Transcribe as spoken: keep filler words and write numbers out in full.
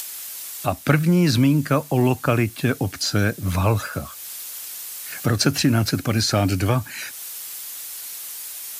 A první zmínka o lokalitě obce Valcha. V roce třináct set padesát dva